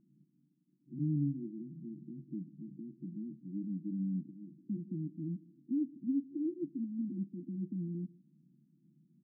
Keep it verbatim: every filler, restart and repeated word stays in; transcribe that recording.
Exactly. We, we started to mind them for everything.